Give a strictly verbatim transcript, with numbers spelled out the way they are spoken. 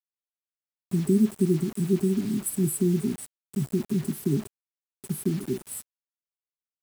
and dedicated their everyday lives to the soldiers to help them to fight, to fight this.